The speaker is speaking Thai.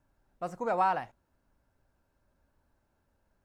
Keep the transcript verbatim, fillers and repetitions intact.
รอสักครู่แปลว่าอะไร